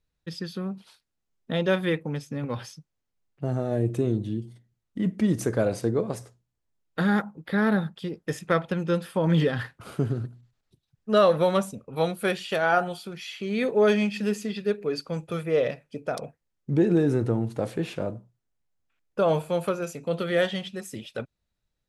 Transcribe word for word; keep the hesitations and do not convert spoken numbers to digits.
Preciso ainda ver como esse negócio. Ah, entendi. E pizza, cara, você gosta? Ah, cara, que esse papo tá me dando fome já. Não, vamos assim. Vamos fechar no sushi ou a gente decide depois, quando tu vier, que tal? Beleza, então, tá fechado. Então, vamos fazer assim. Quando tu vier, a gente decide, tá?